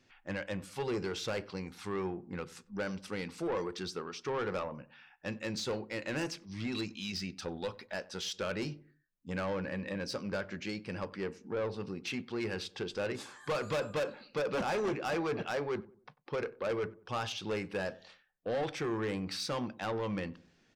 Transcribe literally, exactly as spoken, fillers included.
And, and fully they're cycling through, you know, R E M three and four, which is the restorative element. And, and so, and, and that's really easy to look at, to study, you know, and, and, and it's something Doctor G can help you relatively cheaply has to study. But, but, but, but, but I would, I would, I would put, I would postulate that altering some element